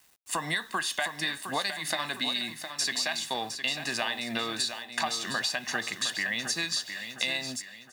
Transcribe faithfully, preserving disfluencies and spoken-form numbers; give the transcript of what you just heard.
From your perspective, your perspective what have you found to be found successful, to be successful in designing those customer-centric experiences? And